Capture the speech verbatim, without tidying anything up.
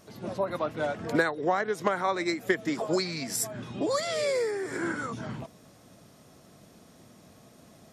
We'll talk about that. Now, why does my Holley eight fifty wheeze? Whee!